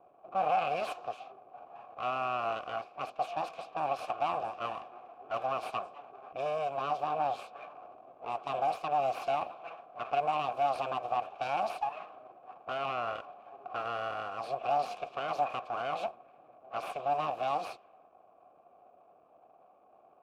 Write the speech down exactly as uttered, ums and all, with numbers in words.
correr riscos ah, as pessoas que estão recebendo a, a doação. E nós vamos ah, também estabelecer a primeira vez uma advertência para ah, as empresas que fazem tatuagem, a segunda vez